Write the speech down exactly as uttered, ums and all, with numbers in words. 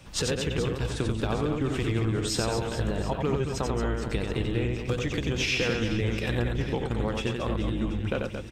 so that you don't have to download your video yourself and then upload it somewhere to get a link, but you can just share the link and then people can watch it on the Loom platform.